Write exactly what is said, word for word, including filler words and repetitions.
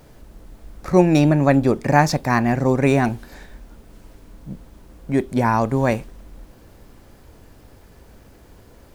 พรุ่งนี้มันวันหยุดราชการนะรู้เรียงหยุดยาวด้วย